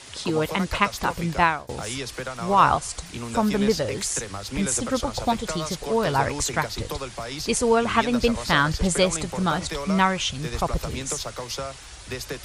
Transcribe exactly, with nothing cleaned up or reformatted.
cured and packed up in barrels, whilst, from the livers, considerable quantities of oil are extracted, this oil having been found possessed of the most nourishing properties.